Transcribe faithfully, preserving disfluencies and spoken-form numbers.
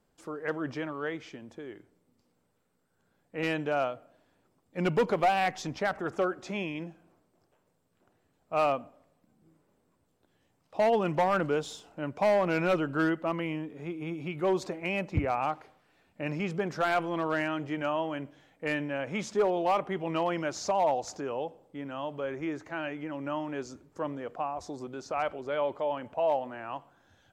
for every generation too. And uh, in the book of Acts, in chapter thirteen, uh, Paul and Barnabas, and Paul and another group, I mean, he, he goes to Antioch, and he's been traveling around, you know, and, and uh, he's still, a lot of people know him as Saul still, you know, but he is kind of, you know, known as, from the apostles, the disciples, they all call him Paul now.